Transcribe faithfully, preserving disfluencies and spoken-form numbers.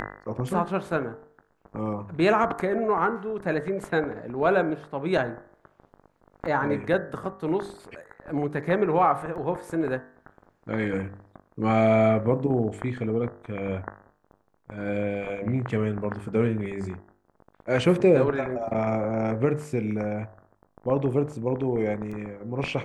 تسعتاشر. تسعتاشر سنة. اه بيلعب كأنه عنده تلاتين سنة، الولد مش طبيعي يعني، ايوه بجد خط نص متكامل وهو في- وهو في السن ده. ايوه ايوه. ما برضه في خلي بالك آه آه مين كمان برضه في الدوري الانجليزي؟ آه شفت انت الدوري الإنجليزي. آه فيرتس ال- برضه فيرتس برضه يعني مرشح